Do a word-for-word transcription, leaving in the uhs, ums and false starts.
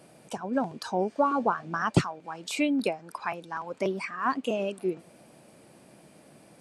九龍土瓜灣碼頭圍村洋葵樓地下嘅園